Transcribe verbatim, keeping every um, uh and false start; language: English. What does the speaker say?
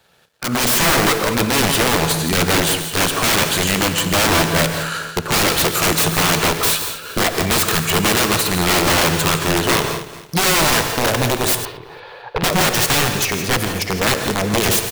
And we're seeing, I mean, these are, you know, those, those products, as you mentioned earlier, that the products that create supply box in this country, I mean, that must have been really well entitled as well. Yeah, yeah, I mean, it was, not just our industry, it's every industry, right? You know, if